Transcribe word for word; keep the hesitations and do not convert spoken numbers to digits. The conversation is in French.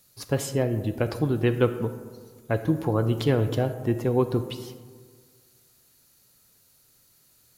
spatial du patron de développement, à tout pour indiquer un cas d'hétérotopie.